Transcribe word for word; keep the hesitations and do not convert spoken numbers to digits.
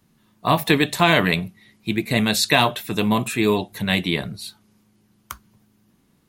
After retiring, he became a scout for the Montreal Canadiens.